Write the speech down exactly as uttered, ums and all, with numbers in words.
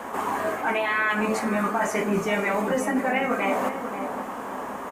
અને આ મીઠ મેમ પાસેથી જે અમે ઓપરેશન કરાવ્યું ને